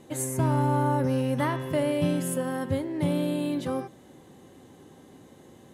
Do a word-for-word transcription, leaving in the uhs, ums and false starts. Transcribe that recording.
Sorry, that face of an angel.